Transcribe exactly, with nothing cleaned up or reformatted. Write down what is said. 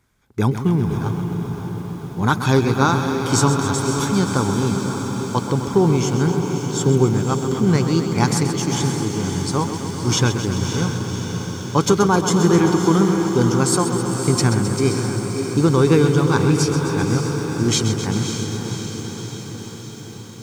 명품입니다. 워낙 가요계가 기성 가수의 판이었다 보니 어떤 프로뮤지션은 송골매가 풋내기 대학생 출신 얘기하면서 무시하게 되었는데요. 어쩌다 마주친 그대를 듣고는 연주가 썩 괜찮았는지 이거 너희가 연주한 거 아니지? 라며 의심했다는